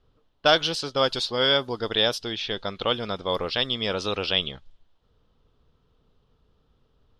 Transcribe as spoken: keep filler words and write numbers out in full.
Также создавать условия, благоприятствующие контролю над вооружениями и разоружению.